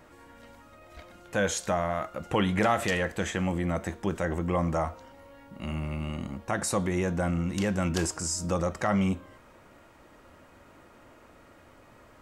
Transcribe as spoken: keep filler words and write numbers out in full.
Też ta poligrafia, jak to się mówi na tych płytach, wygląda mm, tak sobie, jeden, jeden dysk z dodatkami.